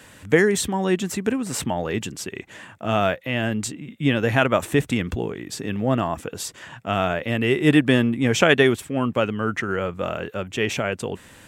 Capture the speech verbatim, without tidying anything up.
very small agency, but it was a small agency. Uh, and, you know, they had about fifty employees in one office. Uh, and it, it had been, you know, Chiat Day was formed by the merger of, uh, of Jay Chiat's old